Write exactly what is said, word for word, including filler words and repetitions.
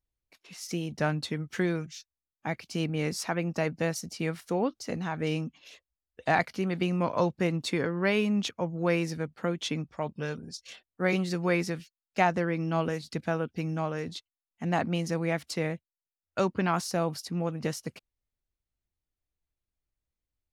you see done to improve academia is having diversity of thought and having academia being more open to a range of ways of approaching problems, range of ways of gathering knowledge, developing knowledge. And that means that we have to open ourselves to more than just the